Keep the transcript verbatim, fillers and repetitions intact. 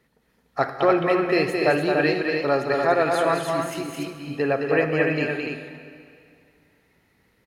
Actualmente está libre tras dejar al Swansea City de la Premier League.